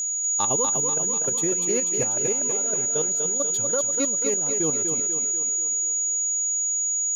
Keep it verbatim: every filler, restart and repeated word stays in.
આવકવેરાની કચેરીએ ક્યારેય મારા રિટર્ન્સનો ઝડપથી ઉકેલ આપ્યો નથી.